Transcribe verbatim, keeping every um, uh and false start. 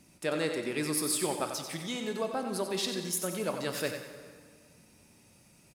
Internet et les réseaux sociaux en particulier ne doivent pas nous empêcher de distinguer leurs bienfaits.